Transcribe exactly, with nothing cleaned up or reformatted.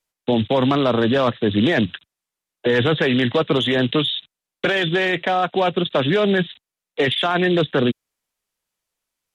conforman la red de abastecimiento. De esas seis mil cuatrocientos, tres de cada cuatro estaciones están en los territorios